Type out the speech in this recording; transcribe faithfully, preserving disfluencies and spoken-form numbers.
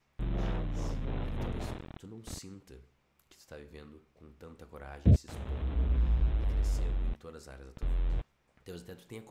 Talvez tu não sinta que tu está vivendo com tanta coragem, se expondo e crescendo em todas as áreas da tua vida. Talvez até tu tenha